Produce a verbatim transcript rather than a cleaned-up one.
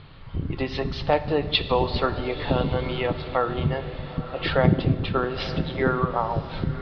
It is expected to bolster the economy of Marina, attracting tourists year-round.